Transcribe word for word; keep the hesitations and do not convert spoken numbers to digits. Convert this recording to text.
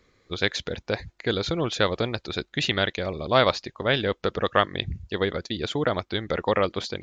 eksperte, kelle sõnul seavad õnnetused küsimärgi alla laevastiku väljaõppeprogrammi ja võivad viia suuremate ümberkorraldusteni